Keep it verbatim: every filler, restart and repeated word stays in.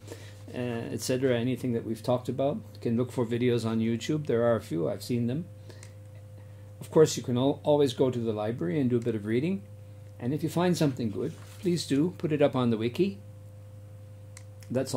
uh, et cetera. Anything that we've talked about. You can look for videos on YouTube. There are a few. I've seen them. Of course, you can al always go to the library and do a bit of reading. And if you find something good, please do put it up on the wiki. That's all.